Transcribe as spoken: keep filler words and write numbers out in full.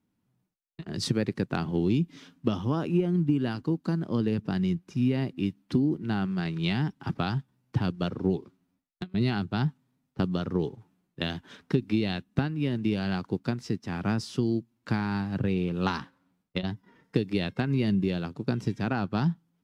Supaya diketahui bahwa yang dilakukan oleh panitia itu namanya apa? Tabarru. Namanya apa? Tabarru. Ya, kegiatan yang dia lakukan secara sukarela. Ya, kegiatan yang dia lakukan secara apa?